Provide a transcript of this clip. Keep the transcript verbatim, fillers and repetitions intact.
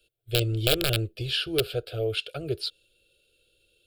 Wenn jemand die Schuhe vertauscht angezogen